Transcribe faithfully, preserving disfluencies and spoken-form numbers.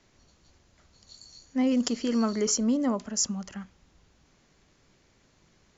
новинки фильмов для семейного просмотра